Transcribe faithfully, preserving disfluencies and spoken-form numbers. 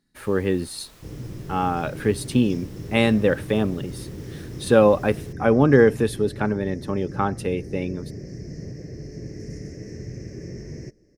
for his uh, for his team and their families. So I th- I wonder if this was kind of an Antonio Conte thing of